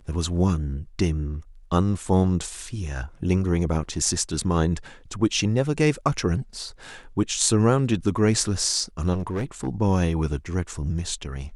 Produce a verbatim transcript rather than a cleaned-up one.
There was one dim, unformed fear lingering about his sister's mind, to which she never gave utterance, which surrounded the graceless and ungrateful boy with a dreadful mystery.